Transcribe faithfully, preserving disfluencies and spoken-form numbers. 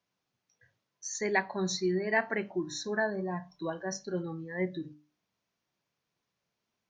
Se la considera precursora de la actual gastronomía de Turquía.